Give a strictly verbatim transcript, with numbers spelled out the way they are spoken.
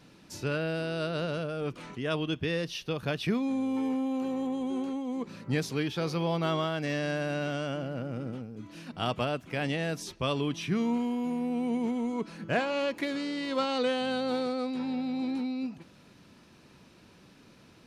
Я буду петь, что хочу, не слыша звона монет, а под конец получу эквивалент.